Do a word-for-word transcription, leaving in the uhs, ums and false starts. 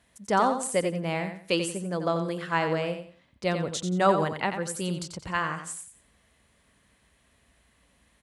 Dull sitting there, facing the lonely highway, down which no one ever seemed to pass.